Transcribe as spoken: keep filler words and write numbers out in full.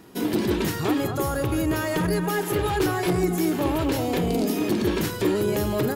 আমি তোর বিনা আর বাঁচব না এই জীবনে, তুই এমন